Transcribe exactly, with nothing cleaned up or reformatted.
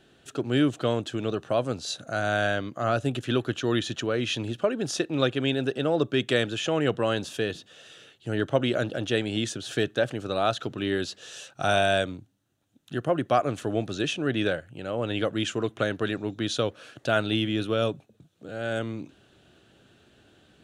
got moved, gone to another province. Um, and I think if you look at Jordy's situation, he's probably been sitting, like, I mean, in the, in all the big games, if Seanie O'Brien's fit, you know, you're probably, and, and Jamie Heaslip's fit, definitely for the last couple of years, um, you're probably battling for one position really there, you know, and then you got Rhys Ruddock playing brilliant rugby, so Dan Levy as well. Um,